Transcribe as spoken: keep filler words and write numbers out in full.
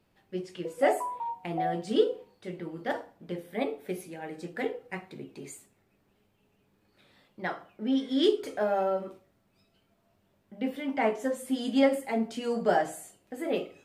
which gives us energy to do the different physiological activities. Now, we eat uh, different types of cereals and tubers, isn't it?